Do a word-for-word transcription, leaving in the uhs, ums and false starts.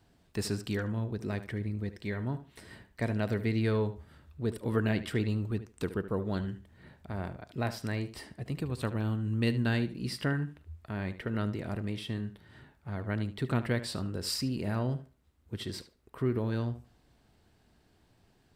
This is Guillermo with Live Trading with Guillermo. Got another video with overnight trading with the Ripper One. Uh, last night, I think it was around midnight Eastern, I turned on the automation, uh, running two contracts on the C L, which is crude oil,